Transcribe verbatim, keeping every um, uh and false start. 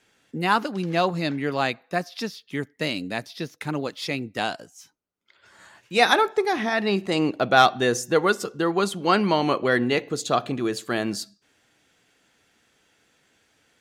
now that we know him, you're like, that's just your thing. That's just kind of what Shane does. Yeah, I don't think I had anything about this. There was there was one moment where Nick was talking to his friends